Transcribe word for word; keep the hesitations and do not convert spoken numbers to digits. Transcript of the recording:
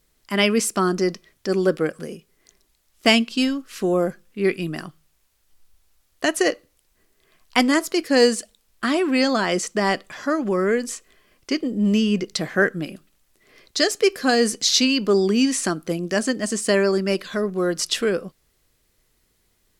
And I responded deliberately, "Thank you for your email." That's it. And that's because I realized that her words didn't need to hurt me. Just because she believes something doesn't necessarily make her words true.